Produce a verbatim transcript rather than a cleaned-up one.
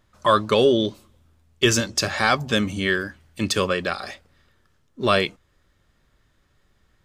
our goal isn't to have them here until they die. Like,